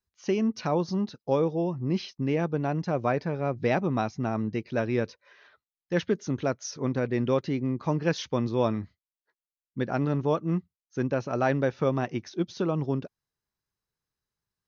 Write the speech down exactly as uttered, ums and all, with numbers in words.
zehntausend Euro nicht näher benannter weiterer Werbemaßnahmen deklariert. Der Spitzenplatz unter den dortigen Kongresssponsoren. Mit anderen Worten sind das allein bei Firma X Y rund